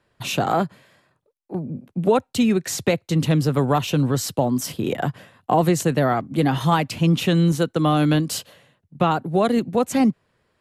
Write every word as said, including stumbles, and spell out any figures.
Russia. What do you expect in terms of a Russian response here? Obviously, there are, you know, high tensions at the moment, but what what's